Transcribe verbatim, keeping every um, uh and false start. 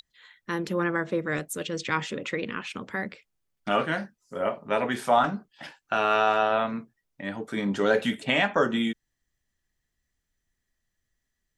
um, to one of our favorites, which is Joshua Tree National Park. Okay, well, that'll be fun. Um, and hopefully enjoy that. Do you camp or do you